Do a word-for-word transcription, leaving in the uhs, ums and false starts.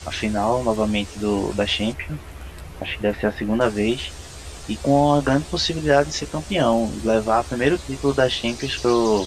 a final novamente do, da Champions. Acho que deve ser a segunda vez. E com a grande possibilidade de ser campeão, levar o primeiro título da Champions pro,